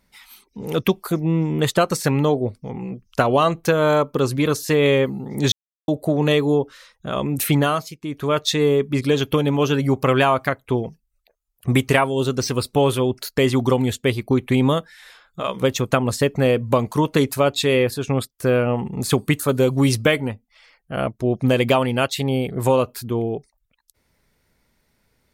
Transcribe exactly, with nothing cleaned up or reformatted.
Тук нещата са много. Талант, разбира се, около него, финансите и това, че изглежда той не може да ги управлява както би трябвало, за да се възползва от тези огромни успехи, които има. Вече оттам насетне банкрута и това, че всъщност се опитва да го избегне по нелегални начини, водят до